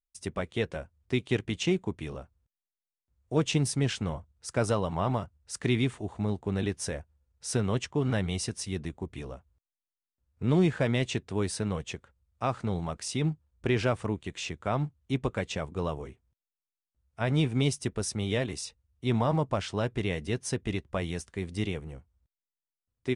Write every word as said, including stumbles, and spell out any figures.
пакета, ты кирпичей купила? Очень смешно, сказала мама, скривив ухмылку на лице. Сыночку на месяц еды купила. Ну и хомячит твой сыночек, ахнул Максим, прижав руки к щекам и покачав головой. Они вместе посмеялись, и мама пошла переодеться перед поездкой в деревню. Ты